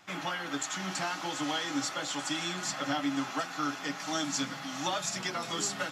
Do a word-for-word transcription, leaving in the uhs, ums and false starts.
Player that's two tackles away in the special teams of having the record at Clemson. Loves to get on those special